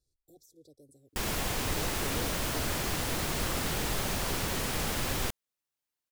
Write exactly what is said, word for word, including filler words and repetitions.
Absoluter Gänsehaut.